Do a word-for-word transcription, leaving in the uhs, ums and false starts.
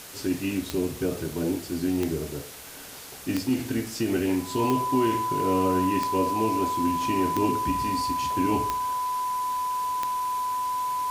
и в сорок пятой больнице Звенигорода. Из них тридцать семь реанимационных коек, есть возможность увеличения до пятидесяти четырёх